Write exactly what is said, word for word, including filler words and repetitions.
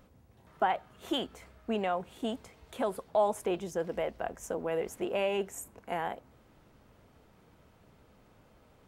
But heat, we know heat kills all stages of the bed bug. So whether it's the eggs, uh,